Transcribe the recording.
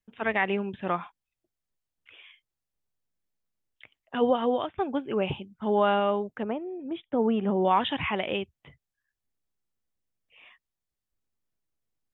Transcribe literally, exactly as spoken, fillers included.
اتفرج عليهم بصراحة. هو هو اصلا جزء واحد هو، وكمان مش طويل، هو عشر حلقات.